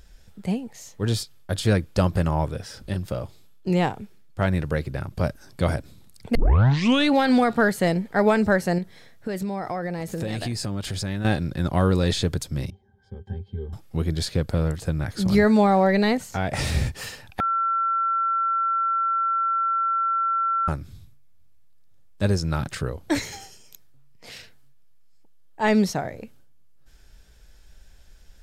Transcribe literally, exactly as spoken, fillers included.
Thanks. We're just, I just feel like dumping all this info. Yeah. Probably need to break it down, but go ahead. One more person or one person who is more organized than the other. Thank you so much for saying that. And in our relationship, it's me. So thank you. We can just skip over to the next one. You're more organized? I, I that is not true. I'm sorry.